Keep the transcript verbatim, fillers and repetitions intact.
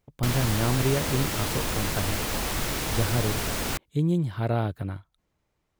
ᱯᱟᱸᱡᱟ ᱧᱟᱢ ᱨᱮᱭᱟᱜ ᱤᱧ ᱟᱥᱚᱜ ᱠᱟᱱ ᱛᱟᱦᱮᱸ ᱡᱟᱦᱟᱸᱨᱮ ᱤᱧᱤᱧ ᱦᱟᱨᱟ ᱟᱠᱟᱱᱟ ᱾